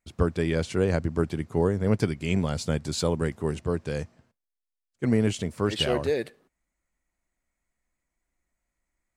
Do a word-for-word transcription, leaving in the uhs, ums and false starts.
His birthday yesterday. Happy birthday to Corey. They went to the game last night to celebrate Corey's birthday. It's going to be an interesting first they hour. They sure did.